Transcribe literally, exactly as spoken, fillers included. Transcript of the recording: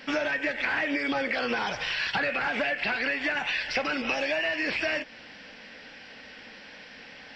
तुझं राज्य काय निर्माण करणार? अरे बाळासाहेब ठाकरेच्या समान बरगड्या दिसतात.